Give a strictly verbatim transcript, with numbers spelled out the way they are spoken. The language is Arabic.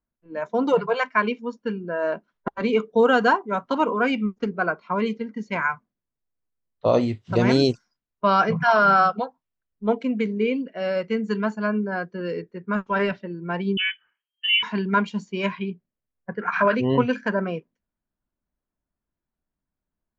الفندق اللي بقول لك عليه في وسط ال- طريق القرى ده يعتبر قريب من وسط البلد، حوالي تلت ساعة. طيب تمام. جميل. فانت ممكن ممكن بالليل آه، تنزل مثلا ت- تتمشى شوية في المارينا، تروح الممشى السياحي، هتبقى حواليك مم. كل الخدمات.